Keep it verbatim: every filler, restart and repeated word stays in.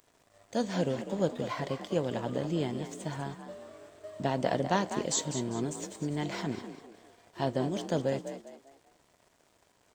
تظهر القوة الحركية والعضلية نفسها بعد أربعة أشهر ونصف من الحمل. هذا مرتبط